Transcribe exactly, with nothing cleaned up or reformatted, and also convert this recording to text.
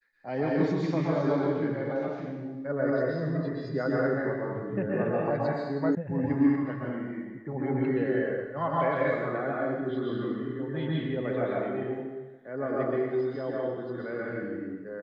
Aí eu consegui fazer ela primeiro, assim, ela é extremamente viciada em Harry Potter. Ela vai assistir mais um livro que tem um livro que é, é uma peça, na verdade, depois eu li, eu nem li, ela já leu. Ela lê coisas que autor escreve